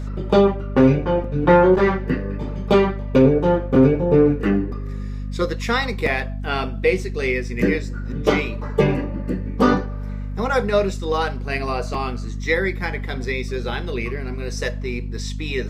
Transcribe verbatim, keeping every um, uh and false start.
So the China Cat um, basically is, you know, here's the G. And what I've noticed a lot in playing a lot of songs is Jerry kind of comes in, he says, I'm the leader, and I'm going to set the, the speed of